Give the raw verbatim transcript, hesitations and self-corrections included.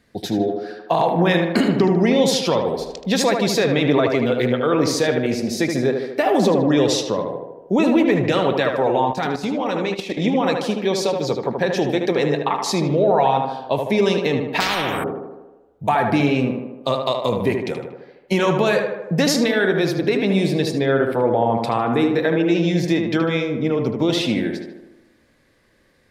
tool uh, when the real struggles, just like you said, maybe like in the, in the early seventies and sixties, that was a real struggle. We, we've been done with that for a long time. So you want to make sure, you want to keep yourself as a perpetual victim, and the oxymoron of feeling empowered by being a, a, a victim. You know, but this narrative is, they've been using this narrative for a long time. They, I mean, they used it during, you know, the Bush years.